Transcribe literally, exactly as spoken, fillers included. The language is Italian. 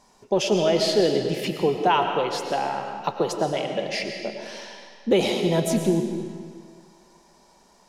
possono essere le difficoltà a questa, a questa membership? Beh, innanzitutto